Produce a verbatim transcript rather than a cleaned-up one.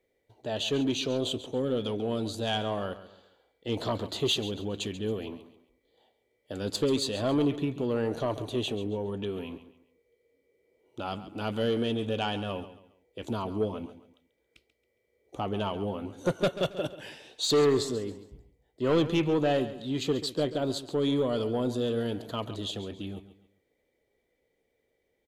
that shouldn't be showing support are the ones that are in competition with what you're doing. And let's face it, how many people are in competition with what we're doing? Not, not very many that I know, if not one. Probably not one. Seriously. The only people that you should expect not to support you are the ones that are in competition with you.